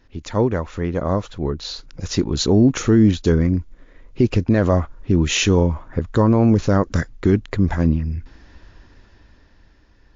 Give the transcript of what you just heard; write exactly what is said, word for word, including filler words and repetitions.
He told Elfrida afterwards that it was all True's doing. He could never, he was sure, have gone on without that good companion.